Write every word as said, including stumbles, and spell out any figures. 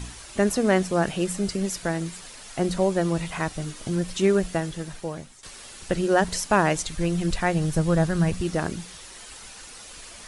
Then Sir Launcelot hastened to his friends, and told them what had happened, and withdrew with them to the forest. But he left spies to bring him tidings of whatever might be done.